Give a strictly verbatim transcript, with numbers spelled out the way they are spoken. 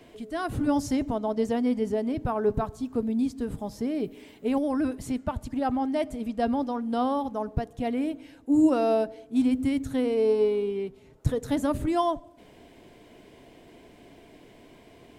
qui était influencé pendant des années et des années par le Parti communiste français. Et on le, c'est particulièrement net, évidemment, dans le Nord, dans le Pas-de-Calais, où euh, il était très, très, très influent.